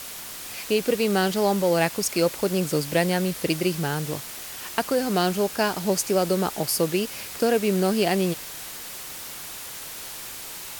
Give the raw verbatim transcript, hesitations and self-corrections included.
Jej prvým manželom bol rakúsky obchodník so zbraňami Friedrich Mandl. Ako jeho manželka hostila doma osoby, ktoré by mnohí ani